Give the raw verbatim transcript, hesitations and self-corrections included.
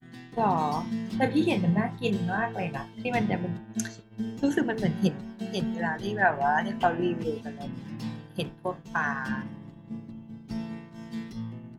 หรอแต่พี่เห็นมันน่ากินมากเลยนะที่มันจะมันรู้สึกมันเหมือนเห็นเห็นเวลาที่แบบว่าที่เขารีวิวกันแล้วเห็นพวกปลา